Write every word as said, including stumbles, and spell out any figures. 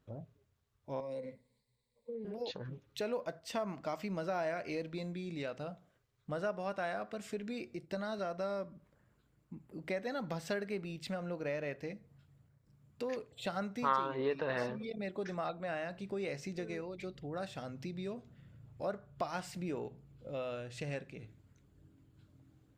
हाँ, और वो, अच्छा है। चलो अच्छा, काफ़ी मज़ा आया। एयरबीएनबी लिया था, मज़ा बहुत आया, पर फिर भी इतना ज़्यादा, कहते हैं ना, भसड़ के बीच में हम लोग रह रहे थे, तो शांति हाँ, चाहिए ये थी। तो है। इसीलिए मेरे को दिमाग में आया कि कोई ऐसी जगह हो जो थोड़ा शांति भी हो और पास भी हो अ, शहर के।